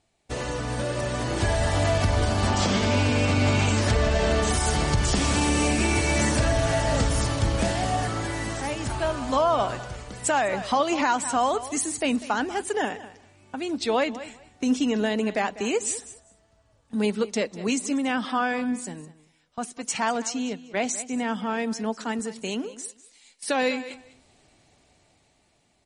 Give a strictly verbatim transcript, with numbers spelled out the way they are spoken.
Lord. So, Holy Household, this has been fun, hasn't it? I've enjoyed thinking and learning about this. We've looked at wisdom in our homes and hospitality and rest in our homes and all kinds of things. So,